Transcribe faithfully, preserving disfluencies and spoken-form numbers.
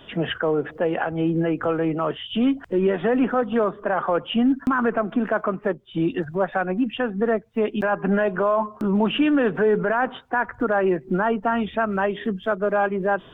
szkoły w tej, a nie innej kolejności. Jeżeli chodzi o Strachocin, mamy tam kilka koncepcji zgłaszanych i przez dyrekcję, i radnego. Musimy wybrać ta, która jest najtańsza, najszybsza do realizacji.